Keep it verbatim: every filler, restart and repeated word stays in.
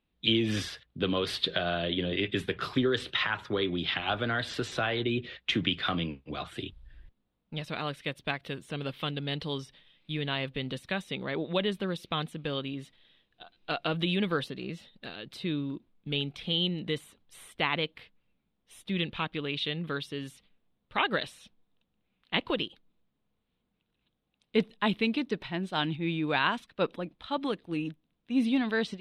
is the most, uh, you know, it is the clearest pathway we have in our society to becoming wealthy. Yeah, so Alex gets back to some of the fundamentals you and I have been discussing, right? What is the responsibilities uh, of the universities uh, to maintain this static student population versus progress, equity? It, I think it depends on who you ask, but like publicly, these universities